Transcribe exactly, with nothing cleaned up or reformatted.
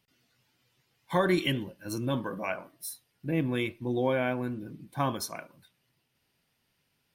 Hardy Inlet has a number of islands, namely Molloy Island and Thomas Island.